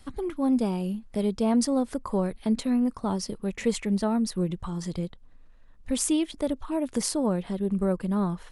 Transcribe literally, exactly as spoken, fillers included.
happened one day that a damsel of the court, entering the closet where Tristram's arms were deposited, perceived that a part of the sword had been broken off.